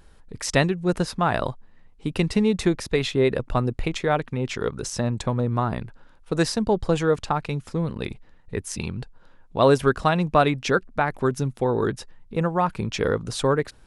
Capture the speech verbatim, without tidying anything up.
Extended with a smile, he continued to expatiate upon the patriotic nature of the San Tome mine, for the simple pleasure of talking fluently, it seemed, while his reclining body jerked backwards and forwards in a rocking chair of the sort